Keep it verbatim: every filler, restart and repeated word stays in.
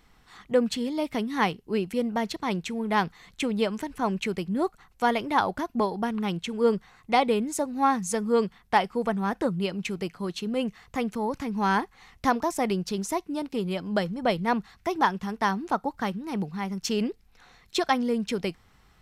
Đồng chí Lê Khánh Hải, Ủy viên Ban Chấp hành Trung ương Đảng, Chủ nhiệm Văn phòng Chủ tịch nước và lãnh đạo các bộ ban ngành Trung ương đã đến dâng hoa, dâng hương tại khu văn hóa tưởng niệm Chủ tịch Hồ Chí Minh, thành phố Thanh Hóa, thăm các gia đình chính sách nhân kỷ niệm bảy mươi bảy năm Cách mạng tháng tám và Quốc khánh ngày hai tháng chín. Trước anh linh Chủ tịch